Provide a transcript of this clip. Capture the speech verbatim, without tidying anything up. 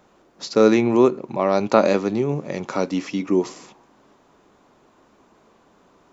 Stirling Road Maranta Avenue and Cardifi Grove